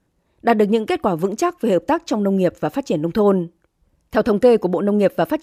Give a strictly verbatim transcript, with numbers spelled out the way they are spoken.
đạt được những kết quả vững chắc về hợp tác trong nông nghiệp và phát triển nông thôn. Theo thống kê của Bộ Nông nghiệp và Phát